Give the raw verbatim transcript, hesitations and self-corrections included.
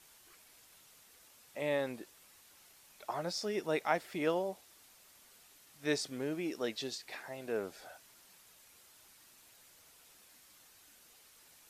And honestly, like, I feel this movie, like, just kind of